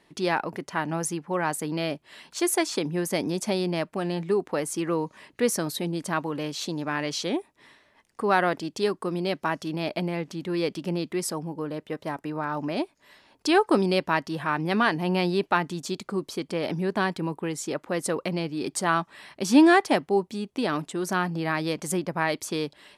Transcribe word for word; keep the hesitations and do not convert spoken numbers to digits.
Dia Okata Nozi Porazine, she said she music Nitaine Punin Lupo Zero, Drison Swinitabule, Shini Bareshe. Kuaro di Tio Comine Partine, N L D do ye dignity Drison Mugole Piapi Waume. Tio Comine Party Ham, Yaman, Hanga Ye Party Jit Kupsite, and Mutant Democracy, a Puezo N L D Chow, a Yingate Bopi, Tian Chusa, Niraye, the Zeta Pipes,